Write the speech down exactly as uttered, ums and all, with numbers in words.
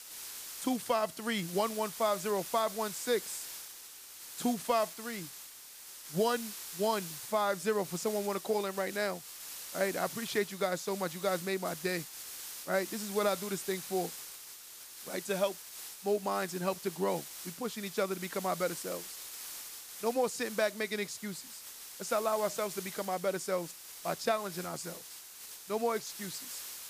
two five three, one one five zero, five one six, two five three, one one five zero for someone want to call in right now. All right, I appreciate you guys so much. You guys made my day. Right, this is what I do this thing for. Right, to help mold minds and help to grow. We're pushing each other to become our better selves. No more sitting back making excuses. Let's allow ourselves to become our better selves by challenging ourselves. No more excuses.